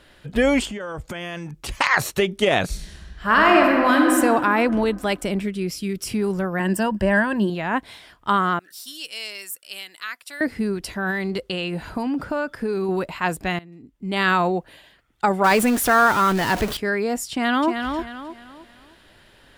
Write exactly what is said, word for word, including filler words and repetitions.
Introduce your fantastic guest. Hi, everyone. So I would like to introduce you to Lorenzo Baronilla. Um, he is an actor who turned a home cook who has been now a rising star on the Epicurious channel. channel. channel.